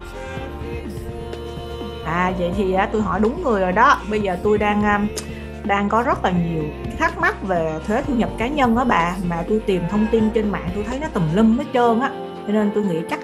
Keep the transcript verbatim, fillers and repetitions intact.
À vậy thì tôi hỏi đúng người rồi đó. Bây giờ tôi đang đang có rất là nhiều thắc mắc về thuế thu nhập cá nhân đó bà, mà tôi tìm thông tin trên mạng tôi thấy nó tùm lum hết trơn á, cho nên tôi nghĩ chắc